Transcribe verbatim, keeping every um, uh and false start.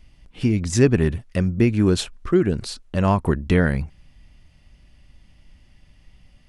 He exhibited ambiguous prudence and awkward daring.